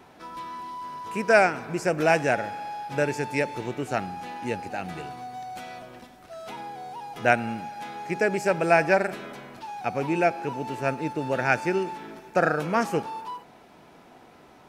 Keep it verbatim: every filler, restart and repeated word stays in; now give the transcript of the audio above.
Kita bisa belajar dari setiap keputusan yang kita ambil. Dan kita bisa belajar apabila keputusan itu berhasil, termasuk